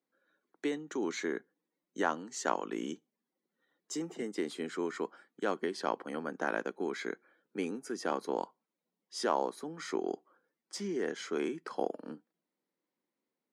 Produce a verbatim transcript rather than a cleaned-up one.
编著是杨小黎。今天建勋叔叔要给小朋友们带来的故事名字叫做《小松鼠借水桶》。